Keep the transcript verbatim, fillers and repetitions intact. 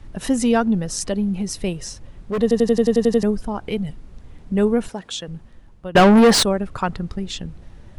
A physiognomist studying his face would have no thought in it, no reflection, but only a sort of contemplation.